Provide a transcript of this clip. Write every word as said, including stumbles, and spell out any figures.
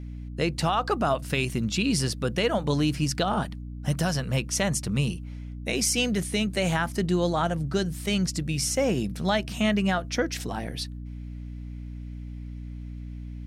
They talk about faith in Jesus, but they don't believe he's God. That doesn't make sense to me. They seem to think they have to do a lot of good things to be saved, like handing out church flyers.